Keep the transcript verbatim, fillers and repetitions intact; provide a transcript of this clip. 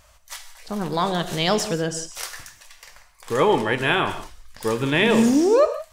Don't have long enough nails for this. Grow them right now. Grow the nails.